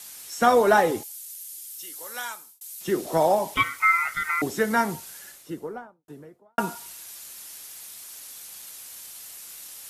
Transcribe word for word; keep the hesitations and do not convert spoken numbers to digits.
Sau này chỉ có làm chịu khó đủ siêng năng, chỉ có làm thì mới quan.